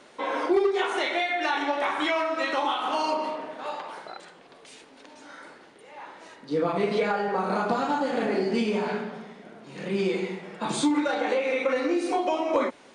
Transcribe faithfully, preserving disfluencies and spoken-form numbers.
¡Uh, ya sé qué! ¡La invocación de Tomahawk! Lleva media alma rapada de rebeldía y ríe, absurda y alegre, con el mismo bombo y